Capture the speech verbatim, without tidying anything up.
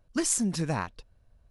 Listen to that.